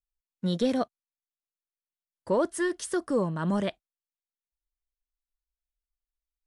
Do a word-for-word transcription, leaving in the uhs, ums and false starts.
逃げろ。交通規則を守れ。